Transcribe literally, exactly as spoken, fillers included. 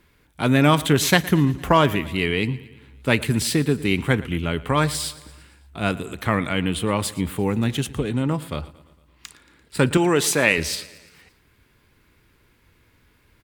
And then after a second private viewing, they considered the incredibly low price uh, that the current owners were asking for, and they just put in an offer. So Dora says,